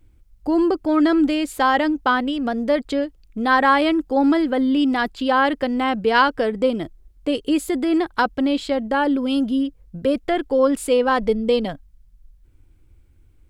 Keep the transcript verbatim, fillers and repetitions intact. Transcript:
कुंभकोणम दे सारंगपानी मंदर च, नारायण कोमलवल्ली नाच्जियार कन्नै ब्याह् करदे न ते इस दिन अपने शरधालुएं गी बेह्तर कोल सेवा दिंदे न।